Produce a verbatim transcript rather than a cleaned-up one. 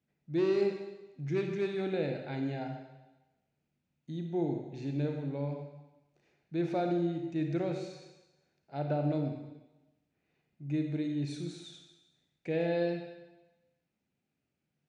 Be juel-juel yole anya ibo Genevu lo befali Tedros Adhanom Ghebreyesus ke